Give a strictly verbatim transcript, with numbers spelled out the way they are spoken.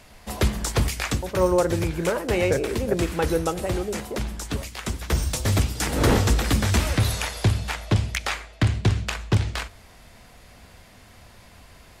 Oh, pro luar negeri gimana ya? Ini demi kemajuan bangsa Indonesia.